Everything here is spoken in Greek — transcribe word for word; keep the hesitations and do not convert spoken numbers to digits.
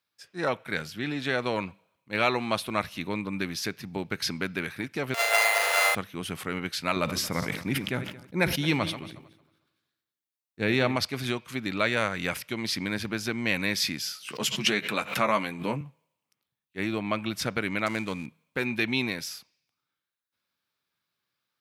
Για ο Κρυασβίλη και για τον μεγάλο μας τον αρχηγό, τον Ντεβισέτη που παίξε πέντε παιχνίδια. Ο αρχηγός Εφραίμ παίξε άλλα τέσσερα παιχνίδια. Είναι αρχηγοί μας. Γιατί άμα σκέφτεσαι ο Κβιτιλά για δύο μισή μήνες έπαιζε με ενέσεις. Ως που και εκλατάραμε τον. Γιατί τον Μάγκλητσα περιμέναμε τον πέντε μήνες.